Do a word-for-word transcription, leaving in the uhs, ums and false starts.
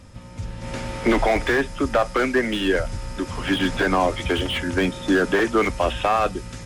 No contexto da pandemia do covid dezenove que a gente vivencia desde o ano passado,